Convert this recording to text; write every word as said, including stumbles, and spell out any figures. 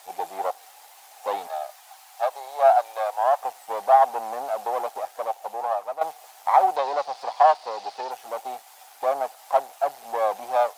وجزيرة سيناء. هذه هي المواقف بعض من الدول التي أكدت حضورها غدا. عودة إلى تصريحات جوتيريش التي كانت قد أدلى بها